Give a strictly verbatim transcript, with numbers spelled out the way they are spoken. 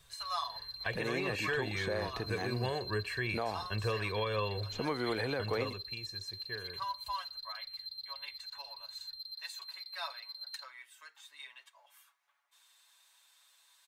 I can reassure you that we won't retreat until the oil, så må vi vel hellere gå ind.